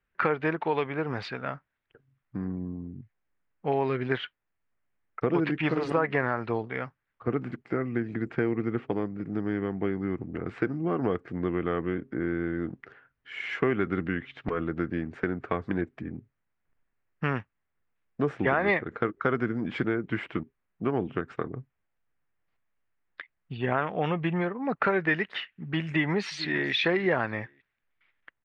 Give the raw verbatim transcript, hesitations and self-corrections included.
Kara delik olabilir mesela. Hmm. O olabilir. Kara O tip yıldızlar deliklerle genelde oluyor. Kara deliklerle ilgili teorileri falan dinlemeye ben bayılıyorum ya. Senin var mı aklında böyle abi e, şöyledir büyük ihtimalle dediğin, senin tahmin ettiğin? Hı. Nasıldır Yani mesela? Kar kara deliğin içine düştün. Ne olacak sana? yani onu bilmiyorum ama kara delik bildiğimiz e, şey yani.